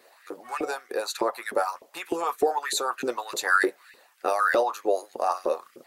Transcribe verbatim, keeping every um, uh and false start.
One of them is talking about people who have formerly served in the military are eligible uh,